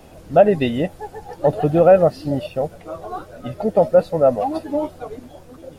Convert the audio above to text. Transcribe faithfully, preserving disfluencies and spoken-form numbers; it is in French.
Mal éveillé, entre deux rêves insignifiants, il contempla son amante.